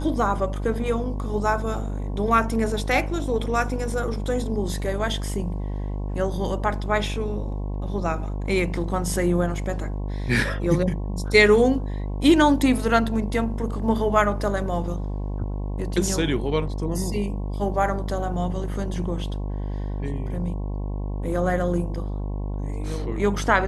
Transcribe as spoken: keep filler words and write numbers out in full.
rodava, porque havia um que rodava, de um lado tinhas as teclas, do outro lado tinhas a- os botões de música, eu acho que sim. Ele, ro- a parte de baixo rodava. E aquilo quando saiu era um espetáculo. Eu lembro de ter um e não tive durante muito tempo porque me roubaram o telemóvel. Eu A tinha sério, o. roubaram-te o telemóvel? Sim, roubaram-me o telemóvel e foi um desgosto para Ei, mim. Ele era lindo. Eu, eu foi. gostava.